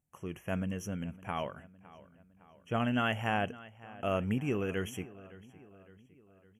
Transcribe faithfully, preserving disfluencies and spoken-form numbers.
include feminism and power. John and I had a media literacy